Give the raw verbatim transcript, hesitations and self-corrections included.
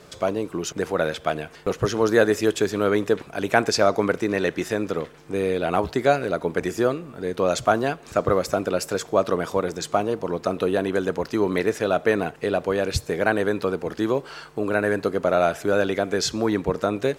España, incluso de fuera de España. Los próximos días dieciocho, diecinueve, veinte, Alicante se va a convertir en el epicentro de la náutica, de la competición, de toda España. Esta prueba está entre las tres, cuatro mejores de España y por lo tanto ya a nivel deportivo merece la pena el apoyar este gran evento deportivo, un gran evento que para la ciudad de Alicante es muy importante.